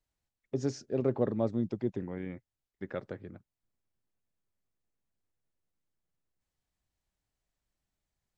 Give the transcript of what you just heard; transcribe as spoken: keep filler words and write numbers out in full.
Ese es el recuerdo más bonito que tengo de, de Cartagena.